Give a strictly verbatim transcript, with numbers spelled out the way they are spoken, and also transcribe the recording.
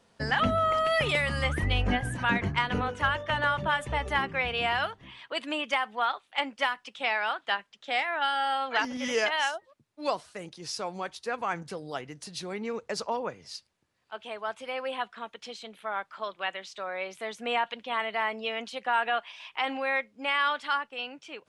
Hello, you're listening to Smart Animal Talk on All Paws Pet Talk Radio with me, Deb Wolf, and Doctor Carol. Doctor Carol, welcome yes. to the show. Well, thank you so much, Deb. I'm delighted to join you, as always. Okay, well, today we have competition for our cold weather stories. There's me up in Canada and you in Chicago, and we're now talking to